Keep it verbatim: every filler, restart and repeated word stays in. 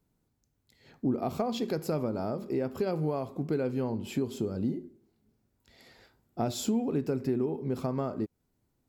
Ou l'achar shekatsav alav, et après avoir coupé la viande sur ce hali, asur les taltelo mechama les